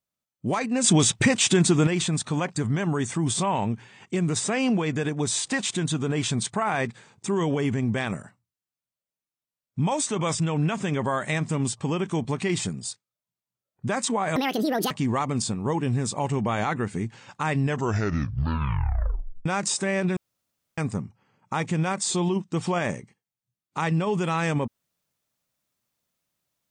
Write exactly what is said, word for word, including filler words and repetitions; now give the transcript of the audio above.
Whiteness was pitched into the nation's collective memory through song in the same way that it was stitched into the nation's pride through a waving banner. Most of us know nothing of our anthem's political implications. That's why American hero Jackie Robinson wrote in his autobiography, "I never had it not stand in the anthem. I cannot salute the flag. I know that I am a